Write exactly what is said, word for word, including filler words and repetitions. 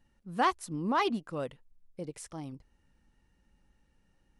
"That's mighty good," it exclaimed.